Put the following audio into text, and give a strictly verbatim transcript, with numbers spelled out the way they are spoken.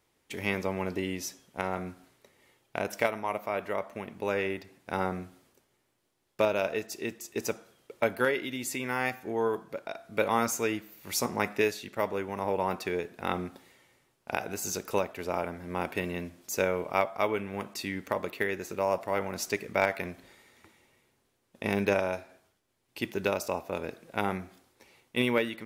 Get your hands on one of these. Um, uh, it's got a modified draw point blade, um, but uh, it's it's it's a a great E D C knife. Or but honestly, for something like this, you probably want to hold on to it. Um, uh, this is a collector's item, in my opinion. So I, I wouldn't want to probably carry this at all. I'd probably want to stick it back and and uh, keep the dust off of it. Um, anyway, you can